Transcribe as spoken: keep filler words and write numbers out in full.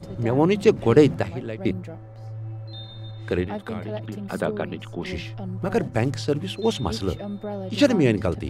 مےٚ ووٚنُے ژےٚ گۄڈے دہہِ لٹہِ کریڈٹ کارڈ ادا کرنٕچ کوٗشش مگر بینک سروس اوس مسلہٕ یہ چھنہٕ میٲنۍ غلطی